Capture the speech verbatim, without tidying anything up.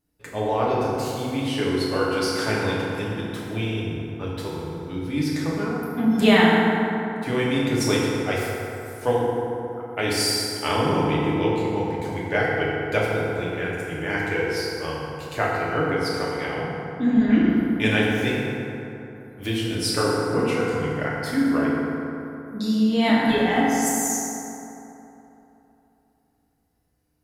A lot of the TV shows are just kinda, like, in between until the movies come out? Do you know what I mean? 'Cause, like, I f from I s I don't know, maybe Loki won't be coming back, but definitely Anthony Mack as, um, Captain America is coming out. And I think Vision and Scarlet Witch are coming back too, right? Yeah. Yes.